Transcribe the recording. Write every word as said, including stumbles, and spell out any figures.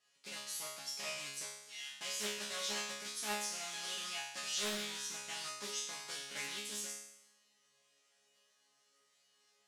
Как сопка страница. А если продолжать отрицаться мире неотвержимый, несмотря на то, что был границы